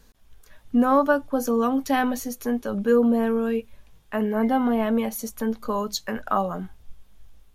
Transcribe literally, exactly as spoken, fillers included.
Novak was a long-time assistant of Bill Melroy, another Miami assistant coach and alum.